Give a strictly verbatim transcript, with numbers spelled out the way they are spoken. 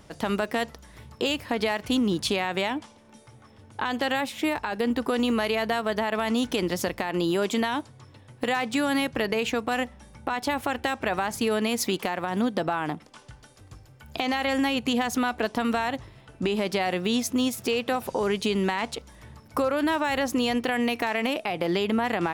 પ્રથમ વખત એક હજારથી નીચે આવ્યા. આંતરરાષ્ટ્રીય આગંતુકોની મર્યાદા વધારવાની કેન્દ્ર સરકારની યોજના. રાજ્યો અને પ્રદેશો પર પાછા ફરતા પ્રવાસીઓને સ્વીકારવાનું દબાણ. એનઆરએલના ઇતિહાસમાં પ્રથમવાર બે હજાર વીસની state of origin match corona virus નિયંત્રણને કારણે એડલેડમાં રમાશે.